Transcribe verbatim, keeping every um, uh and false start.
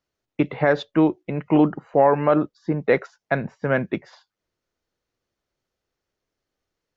It has to include formal syntax and semantics.